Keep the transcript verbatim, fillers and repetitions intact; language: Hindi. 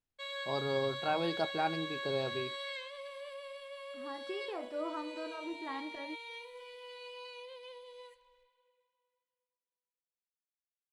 और ट्रैवल का प्लानिंग भी करें अभी। हाँ ठीक है, तो हम दोनों अभी प्लान कर